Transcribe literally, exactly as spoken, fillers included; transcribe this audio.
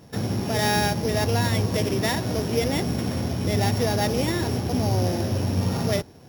para cuidar la integridad, los bienes de la ciudadanía, así como pues